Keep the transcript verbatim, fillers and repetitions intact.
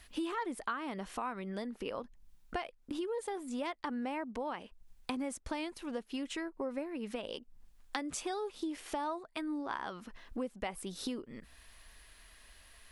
He had his eye on a farm in Linfield, but he was as yet a mere boy, and his plans for the future were very vague, until he fell in love with Bessie Houghton.